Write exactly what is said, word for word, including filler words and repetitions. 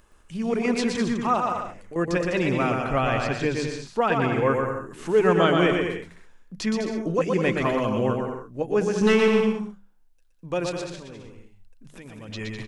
he would answer to hi, or to any loud cry such as fry me or fritter my wig, to what you may call him, or what was his name, but especially thingamajig.